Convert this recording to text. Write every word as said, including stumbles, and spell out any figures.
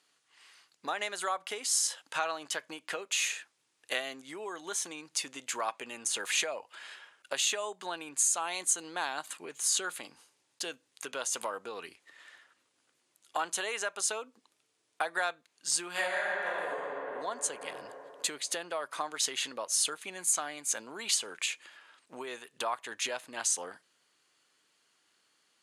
My name is Rob Case, paddling technique coach, and you're listening to the Droppin' In Surf Show, a show blending science and math with surfing to the best of our ability. On today's episode, I grabbed Zuhair once again to extend our conversation about surfing and science and research with Doctor Jeff Nestler.